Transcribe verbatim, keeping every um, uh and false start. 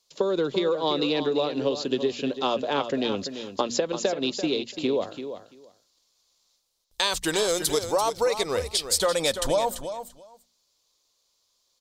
further here on the Andrew Lawton-hosted edition of Afternoons on seven seventy C H Q R. Afternoons with Rob Breckenridge, starting at twelve.